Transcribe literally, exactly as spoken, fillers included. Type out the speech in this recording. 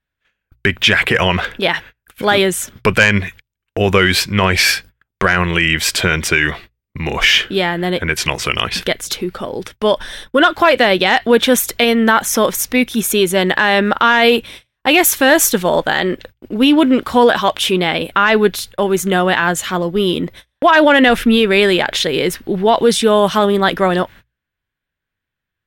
big jacket on. Yeah, layers. But then all those nice brown leaves turn to mush. Yeah, and then it and it's not so nice. It gets too cold. But we're not quite there yet. We're just in that sort of spooky season. Um, I I guess first of all then, we wouldn't call it Hoptune. I would always know it as Halloween. What I want to know from you really actually is, what was your Halloween like growing up?